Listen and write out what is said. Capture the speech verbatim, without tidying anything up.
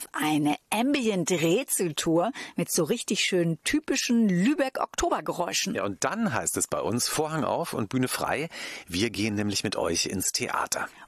eine Ambient-Rätseltour mit so richtig schönen typischen Lübeck-Oktobergeräuschen. Ja, und dann heißt es bei uns Vorhang auf und Bühne frei. Wir gehen nämlich mit euch ins Theater.